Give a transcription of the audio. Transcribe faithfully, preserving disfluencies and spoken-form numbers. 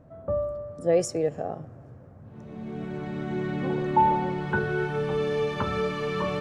It's very sweet of her.